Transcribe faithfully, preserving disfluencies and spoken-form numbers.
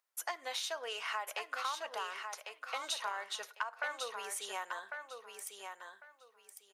initially had a commandant in charge of Upper Louisiana.